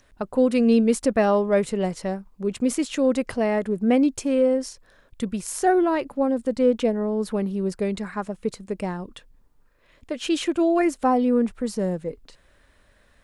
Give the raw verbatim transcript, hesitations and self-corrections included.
Accordingly, Mister Bell wrote a letter, which Missus Shaw declared with many tears to be so like one of the dear generals when he was going to have a fit of the gout, that she should always value and preserve it.